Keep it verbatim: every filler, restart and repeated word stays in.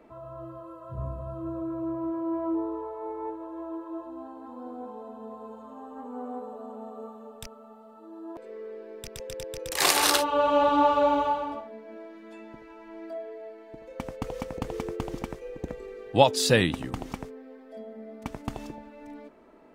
What say you?